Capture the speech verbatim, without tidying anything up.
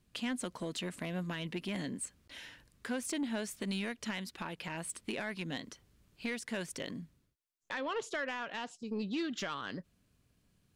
cancel culture frame of mind begins. Kostin hosts the New York Times podcast, The Argument. Here's Kostin. I want to start out asking you, John,